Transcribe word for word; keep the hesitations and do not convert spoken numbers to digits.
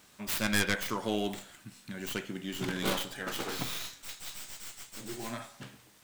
send it extra hold, you know, just like you would use with anything else with hairspray. We want to